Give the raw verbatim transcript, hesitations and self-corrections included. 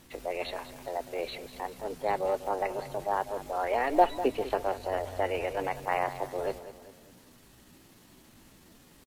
Csüteges a településünk szempontjából, ott van legrosszabb állapotban a jár, de pici szakasz elég ez a megpályázható.